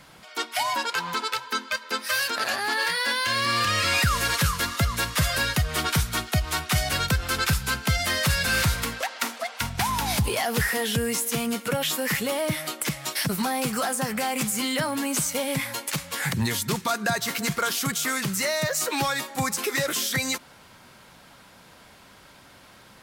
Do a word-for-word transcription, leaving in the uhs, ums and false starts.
Я выхожу из тени прошлых лет, в моих глазах горит зеленый свет. Не жду подачек, не прошу чудес, мой путь к вершине